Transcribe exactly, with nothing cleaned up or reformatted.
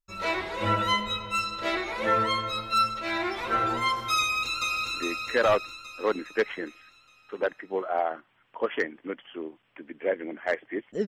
They carry out road inspections so that people are cautioned not to, to be driving on high speed.